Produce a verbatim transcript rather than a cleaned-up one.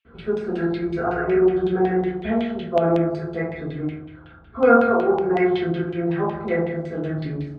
Facilities are able to manage patient volumes effectively. Poor coordination between healthcare facilities